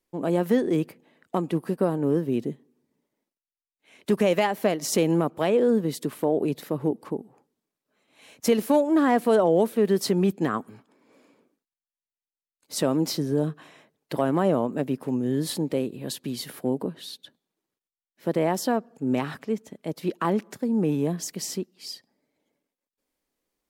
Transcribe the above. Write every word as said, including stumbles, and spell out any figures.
og jeg ved ikke, om du kan gøre noget ved det. Du kan i hvert fald sende mig brevet, hvis du får et for H K. Telefonen har jeg fået overflyttet til mit navn. Sommetider drømmer jeg om, at vi kunne mødes en dag og spise frokost. For det er så mærkeligt, at vi aldrig mere skal ses.